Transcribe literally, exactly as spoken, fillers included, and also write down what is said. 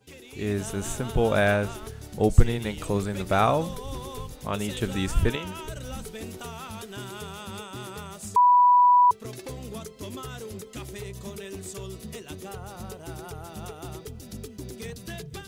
is as simple as opening and closing the valve on each of these fittings.